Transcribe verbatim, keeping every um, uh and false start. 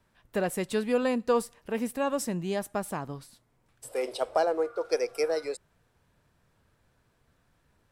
tras hechos violentos registrados en días pasados. En Chapala no hay toque de queda, yo